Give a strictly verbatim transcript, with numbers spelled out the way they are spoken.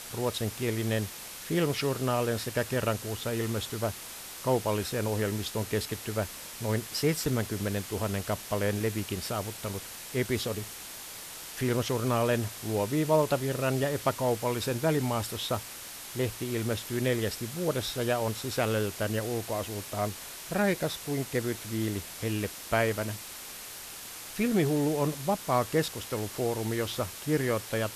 ruotsinkielinen Filmjournalen sekä kerran kuussa ilmestyvä kaupalliseen ohjelmistoon keskittyvä noin seitsemänkymmentätuhatta kappaleen levikin saavuttanut episodi. Filmjournalen luovii valtavirran ja epäkaupallisen välimaastossa lehti ilmestyy neljästi vuodessa ja on sisällöltään ja ulkoasultaan raikas kuin kevyt viili hellepäivänä. Filmihullu on vapaa keskustelufoorumi, jossa kirjoittajat